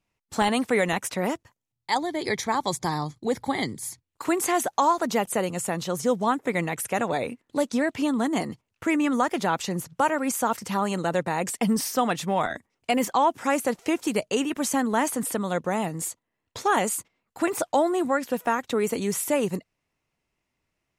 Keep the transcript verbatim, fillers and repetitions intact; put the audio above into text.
Planning for your next trip? Elevate your travel style with Quince. Quince has all the jet-setting essentials you'll want for your next getaway, like European linen, premium luggage options, buttery soft Italian leather bags, and so much more. And is all priced at fifty to eighty percent less than similar brands. Plus, Quince only works with factories that use safe and